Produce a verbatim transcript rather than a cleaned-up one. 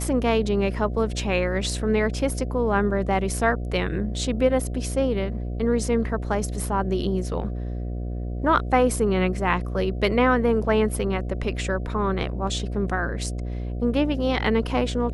Disengaging a couple of chairs from the artistical lumber that usurped them, she bid us be seated, and resumed her place beside the easel, not facing it exactly, but now and then glancing at the picture upon it while she conversed, and giving it an occasional